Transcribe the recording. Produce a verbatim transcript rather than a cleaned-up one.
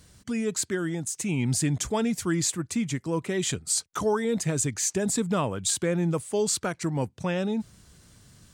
Experienced teams in twenty-three strategic locations. Corient has extensive knowledge spanning the full spectrum of planning,